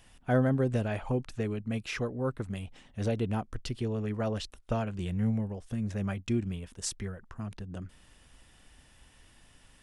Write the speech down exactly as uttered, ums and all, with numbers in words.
I remember that I hoped they would make short work of me, as I did not particularly relish the thought of the innumerable things they might do to me if the spirit prompted them.